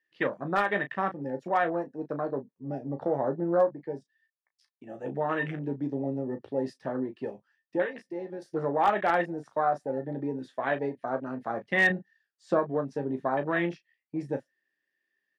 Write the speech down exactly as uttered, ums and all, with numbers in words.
kill. I'm not going to comp him there. That's why I went with the Michael McCole Hardman route, because, you know, they wanted him to be the one that replaced Tyreek Hill. Darius Davis, there's a lot of guys in this class that are going to be in this five eight, five nine, five ten, sub one seventy-five range. He's the